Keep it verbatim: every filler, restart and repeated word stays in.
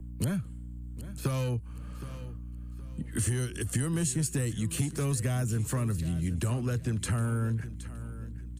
Yeah. yeah. So, if you're if you're Michigan State, you keep those guys in front of you. You don't let them turn